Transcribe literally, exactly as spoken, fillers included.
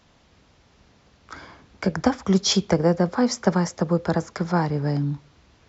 когда включить тогда давай вставай с тобой поразговариваем